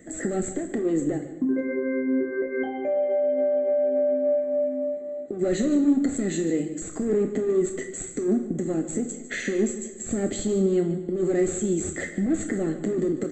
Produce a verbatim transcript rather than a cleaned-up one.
С хвоста поезда. Уважаемые пассажиры, скорый поезд сто двадцать шесть с сообщением Новороссийск-Москва подан под